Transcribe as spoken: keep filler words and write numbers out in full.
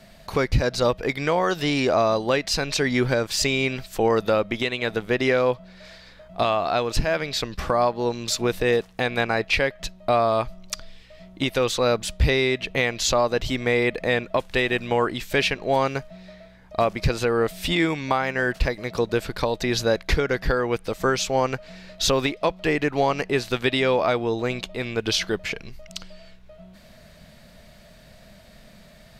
Quick heads up, ignore the uh, light sensor you have seen for the beginning of the video. Uh, I was having some problems with it, and then I checked uh, Ethos Labs' page and saw that he made an updated, more efficient one uh, because there were a few minor technical difficulties that could occur with the first one. So the updated one is the video I will link in the description.